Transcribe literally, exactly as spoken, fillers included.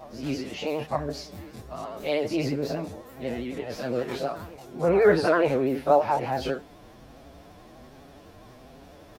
It's easy to change parts, um, and it's easy to assemble. You know, you can assemble it yourself. When we were designing it, we felt haphazard